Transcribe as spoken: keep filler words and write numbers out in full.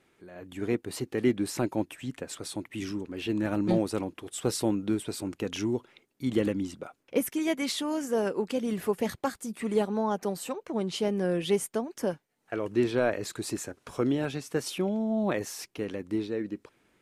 La durée peut s'étaler de cinquante-huit à soixante-huit jours, mais généralement mmh. aux alentours de soixante-deux à soixante-quatre jours, il y a la misbah. Est-ce qu'il y a des choses auxquelles il faut faire particulièrement attention pour une chienne gestante ? Alors déjà, est-ce que c'est sa première gestation ? Est-ce qu'elle a déjà eu des